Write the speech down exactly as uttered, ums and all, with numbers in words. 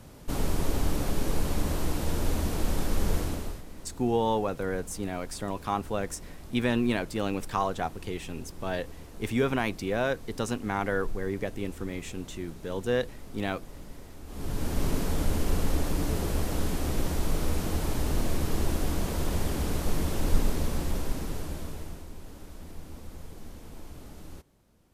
School, whether it's, you know, external conflicts, even, you know, dealing with college applications. But if you have an idea, it doesn't matter where you get the information to build it, you know.